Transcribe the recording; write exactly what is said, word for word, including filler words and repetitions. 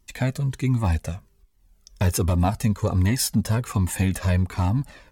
und ging weiter. Als aber Martinko am nächsten Tag vom Feld heimkam,